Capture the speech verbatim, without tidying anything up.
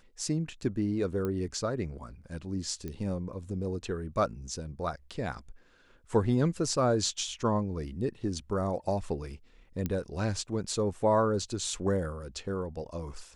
seemed to be a very exciting one, at least to him of the military buttons and black cap, for he emphasized strongly, knit his brow awfully, and at last went so far as to swear a terrible oath.